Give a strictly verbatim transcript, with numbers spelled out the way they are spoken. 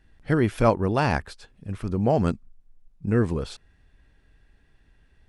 Harry felt relaxed and, for the moment, nerveless.